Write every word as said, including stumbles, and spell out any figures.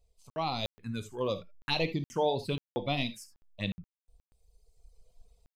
thrive in this world of out-of-control central banks and